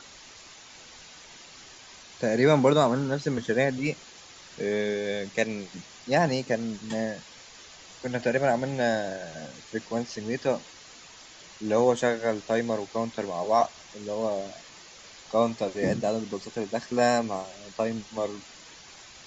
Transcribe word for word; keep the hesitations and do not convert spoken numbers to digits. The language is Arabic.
تقريبا برضو عملنا نفس المشاريع دي. آه، كان يعني كان آه، كنا تقريبا عملنا فريكوانسي ميتا اللي هو شغل تايمر وكاونتر مع بعض، اللي هو كاونتر بيعد عدد الباصات اللي داخلة مع تايمر